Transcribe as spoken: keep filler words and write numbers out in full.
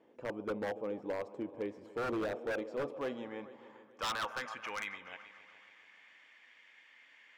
covered them off on his last two pieces for the Athletics. So let's bring him in. Darnell, thanks for joining me, mate.